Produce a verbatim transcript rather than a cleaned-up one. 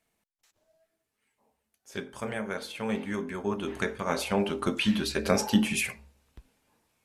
Cette première version est due au bureau de préparation de copie de cette institution.